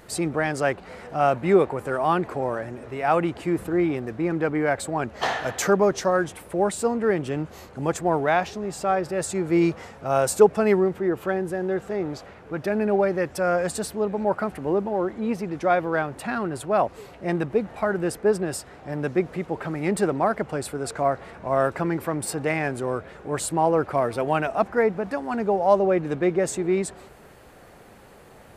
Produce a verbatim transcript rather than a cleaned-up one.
I've seen brands like uh, Buick with their Encore and the Audi Q three and the B M W X one, a turbocharged four-cylinder engine, a much more rationally sized S U V, uh, still plenty of room for your friends and their things, but done in a way that uh, is just a little bit more comfortable, a little more easy to drive around town as well. And the big part of this business and the big people coming into the marketplace for this car are coming from sedans or, or smaller cars that want to upgrade but don't want to go all the way to the big S U Vs.